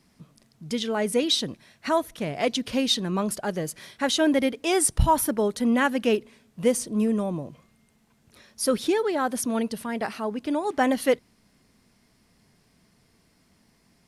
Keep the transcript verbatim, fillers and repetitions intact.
Digitalization, healthcare, education, amongst others, have shown that it is possible to navigate this new normal. So here we are this morning to find out how we can all benefit